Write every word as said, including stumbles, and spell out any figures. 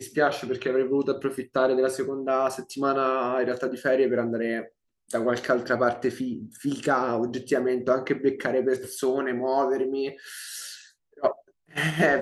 dispiace perché avrei voluto approfittare della seconda settimana in realtà di ferie per andare da qualche altra parte fi- figa, oggettivamente, anche beccare persone, muovermi. Però, eh,